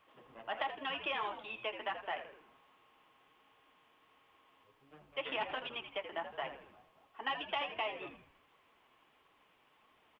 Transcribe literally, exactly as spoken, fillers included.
私の意見を聞いてください。ぜひ遊びに来てください。花火大会に